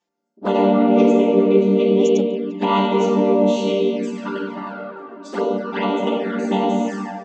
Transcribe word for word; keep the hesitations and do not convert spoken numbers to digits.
Наступне.